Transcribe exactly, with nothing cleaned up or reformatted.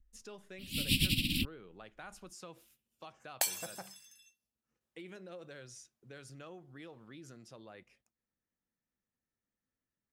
still thinks that it could be true. Like, that's what's so fucked up, is that even though there's there's no real reason to like